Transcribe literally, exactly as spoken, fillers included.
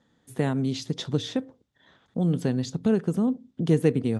isteyen bir işte çalışıp onun üzerine işte para kazanıp gezebiliyor.